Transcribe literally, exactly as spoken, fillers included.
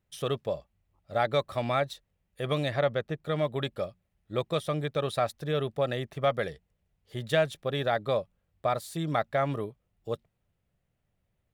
ସ୍ୱରୂପ, ରାଗ ଖମାଜ୍ ଏବଂ ଏହାର ବ୍ୟତିକ୍ରମଗୁଡ଼ିକ ଲୋକ ସଙ୍ଗୀତରୁ ଶାସ୍ତ୍ରୀୟ ରୂପ ନେଇଥିବାବେଳେ ହିଜାଜ୍ ପରି ରାଗ ପାର୍ସି ମାକାମ୍‌ରୁ ଉତ୍ ।